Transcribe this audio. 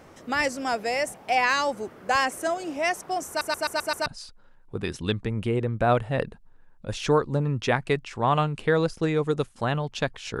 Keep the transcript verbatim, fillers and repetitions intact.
Mais uma vez, é alvo da ação irresponsável. With his limping gait and bowed head, a short linen jacket drawn on carelessly over the flannel check shirt.